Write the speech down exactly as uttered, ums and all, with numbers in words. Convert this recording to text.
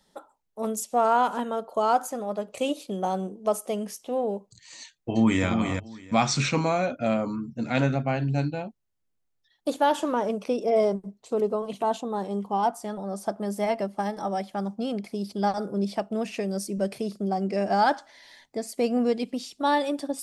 Und zwar einmal Kroatien oder Griechenland. Was denkst du? Oh ja. Warst du schon mal ähm, in einer der beiden Länder? Ich war schon mal in Grie äh, Entschuldigung, ich war schon mal in Kroatien und es hat mir sehr gefallen, aber ich war noch nie in Griechenland und ich habe nur Schönes über Griechenland gehört. Deswegen würde ich mich mal interessieren.